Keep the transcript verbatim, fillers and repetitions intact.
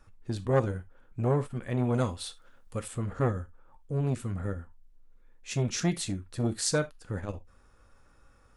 his brother, nor from anyone else, but from her, only from her. She entreats you to accept her help.